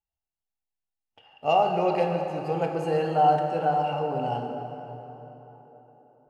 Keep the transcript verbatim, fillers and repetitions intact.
اه اللي هو كانت بتقول لك مثلا يلا عترة احول على.